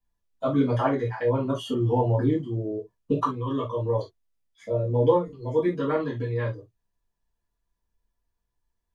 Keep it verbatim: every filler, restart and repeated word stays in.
قبل ما تعالج الحيوان نفسه اللي هو مريض وممكن يقول لك أمراض. فالموضوع المفروض يبدأ بقى من البني آدم.